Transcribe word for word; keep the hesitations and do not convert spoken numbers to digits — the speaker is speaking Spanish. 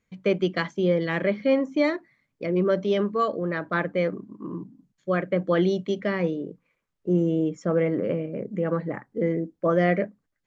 estética así de la regencia, y al mismo tiempo una parte fuerte política y, y sobre el, eh, digamos, la, el poder